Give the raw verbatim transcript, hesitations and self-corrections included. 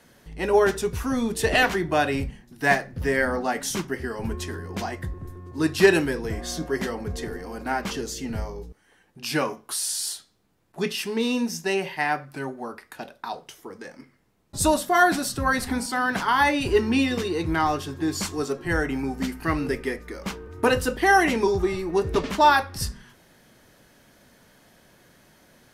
in order to prove to everybody that they're like superhero material, like legitimately superhero material, and not just, you know, jokes. Which means they have their work cut out for them. So as far as the story is concerned, I immediately acknowledged that this was a parody movie from the get-go. But it's a parody movie with the plot